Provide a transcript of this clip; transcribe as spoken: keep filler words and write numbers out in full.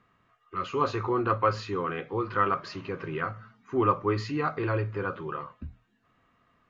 La sua seconda passione, oltre alla psichiatria, fu la poesia e la letteratura.